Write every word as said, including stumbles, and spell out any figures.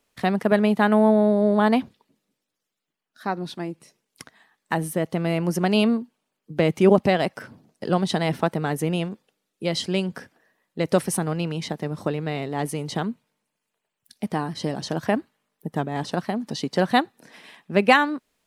חייב מקבל מאיתנו מענה? חד משמעית. אז אתם מוזמנים בתיאור הפרק, לא משנה איפה אתם מאזינים, יש לינק לטופס אנונימי שאתם יכולים להאזין שם, את השאלה שלכם, את הבעיה שלכם, את השיט שלכם, וגם